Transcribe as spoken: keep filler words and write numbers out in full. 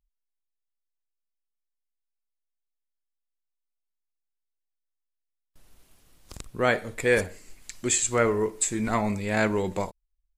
Right, okay, this is where we're up to now on the aerobot.